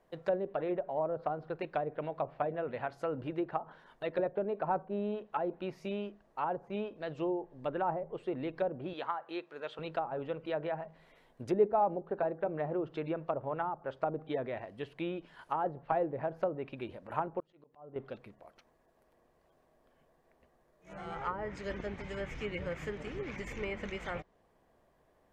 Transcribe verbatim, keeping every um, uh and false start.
कल ने परेड और सांस्कृतिक कार्यक्रमों का फाइनल रिहर्सल भी देखा। कलेक्टर ने कहा कि आईपीसी आरसी में जो बदला है उसे लेकर भी यहां एक प्रदर्शनी का आयोजन किया गया है। जिले का मुख्य कार्यक्रम नेहरू स्टेडियम पर होना प्रस्तावित किया गया है, जिसकी आज फाइल रिहर्सल देखी गई है। बुरहानपुर से गोपाल देवकर की रिपोर्ट। आज गणतंत्र दिवस की रिहर्सल थी जिसमें सभी